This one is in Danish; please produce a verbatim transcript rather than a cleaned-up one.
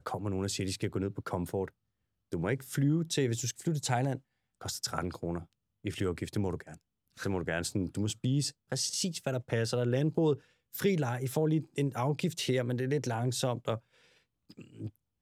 kommer nogen og siger, at de skal gå ned på komfort. Du må ikke flyve til, hvis du skal flyve til Thailand, det koster tretten kroner i flyafgift, det må du gerne. Det må du gerne. Sådan, du må spise præcis, hvad der passer. Der er landbruget, fri leg, I får lige en afgift her, men det er lidt langsomt, og